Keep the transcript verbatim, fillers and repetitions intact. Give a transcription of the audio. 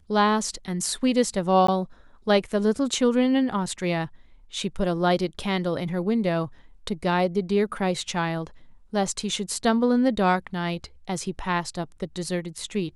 Last and sweetest of all, like the little children in Austria, she put a lighted candle in her window to guide the dear Christ child, lest he should stumble in the dark night as he passed up the deserted street.